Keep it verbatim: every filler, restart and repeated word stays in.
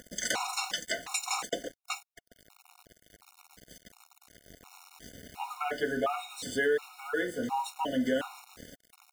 Everybody, this is Eric and Gun.